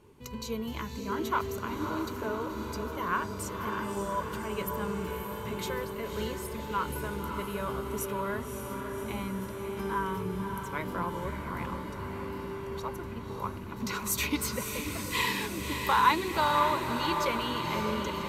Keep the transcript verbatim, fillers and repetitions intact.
Jenny at the yarn shop, so I'm going to go do that, and I will try to get some pictures at least, if not some video of the store, and um, sorry for all the looking around. There's lots of people walking up and down the street today. But I'm gonna go meet Jenny and